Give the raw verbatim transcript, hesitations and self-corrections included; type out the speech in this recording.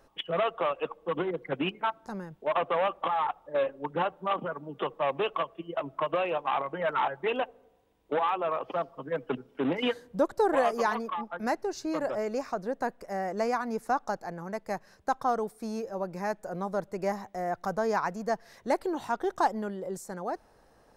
شراكه اقتصاديه كبيره. تمام. واتوقع وجهات نظر متطابقه في القضايا العربيه العادله وعلى رأسها القضية الفلسطينية. دكتور، يعني ما تشير ليه حضرتك لا يعني فقط أن هناك تقارب في وجهات النظر تجاه قضايا عديدة، لكن الحقيقة أن السنوات